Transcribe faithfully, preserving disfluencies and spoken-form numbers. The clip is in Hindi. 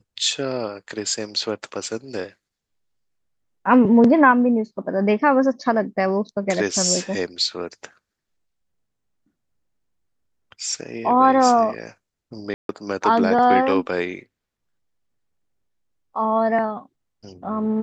अच्छा, क्रिस हेम्सवर्थ पसंद है। अब मुझे नाम भी नहीं उसका पता, देखा बस अच्छा लगता है वो उसका क्रिस कैरेक्टर मेरे को। हेम्सवर्थ। सही है और भाई, सही अ, है। मैं तो मैं तो ब्लैक अगर विडो भाई। और